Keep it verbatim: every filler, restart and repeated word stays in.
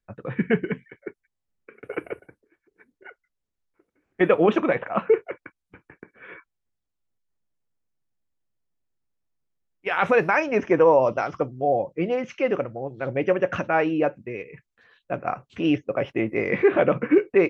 あとえ、でも面白くないですか？いやー、それないんですけど、なんですか、もう エヌエイチケー とかのもうなんかめちゃめちゃ硬いやつで、なんかピースとかしていて、あの、で、